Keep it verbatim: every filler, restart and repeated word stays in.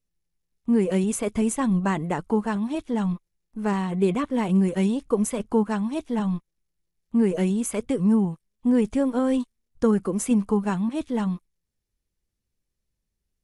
Người ấy sẽ thấy rằng bạn đã cố gắng hết lòng, và để đáp lại người ấy cũng sẽ cố gắng hết lòng. Người ấy sẽ tự nhủ, người thương ơi, tôi cũng xin cố gắng hết lòng.